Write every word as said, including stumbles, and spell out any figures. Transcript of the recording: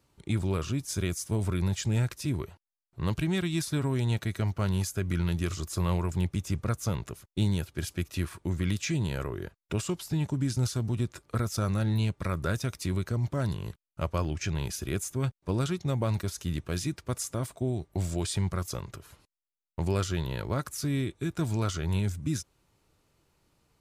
и вложить средства в рыночные активы. Например, если эр о и некой компании стабильно держится на уровне пяти процентов и нет перспектив увеличения эр о и, то собственнику бизнеса будет рациональнее продать активы компании, а полученные средства положить на банковский депозит под ставку в восемь процентов. Вложение в акции – это вложение в бизнес.